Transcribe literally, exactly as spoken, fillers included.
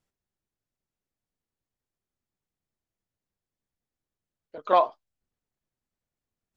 اقرأ.